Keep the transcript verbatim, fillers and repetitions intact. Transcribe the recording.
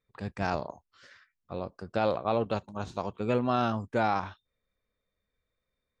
gagal. Kalau gagal, kalau udah ngerasa takut gagal mah udah